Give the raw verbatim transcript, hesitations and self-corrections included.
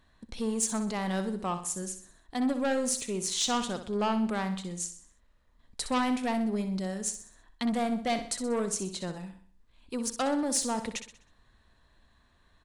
The peas hung down over the boxes, and the rose trees shot up long branches, twined round the windows, and then bent towards each other. It was almost like a tr-